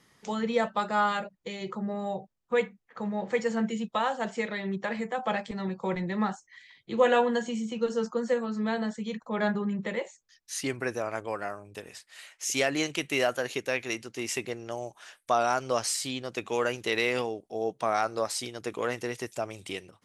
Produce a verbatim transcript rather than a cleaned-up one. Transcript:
podría pagar eh, como, fe- como fechas anticipadas al cierre de mi tarjeta para que no me cobren de más. Igual aún así, si sigo esos consejos, me van a seguir cobrando un interés. Siempre te van a cobrar un interés. Si alguien que te da tarjeta de crédito te dice que no, pagando así no te cobra interés o, o pagando así no te cobra interés, te está mintiendo.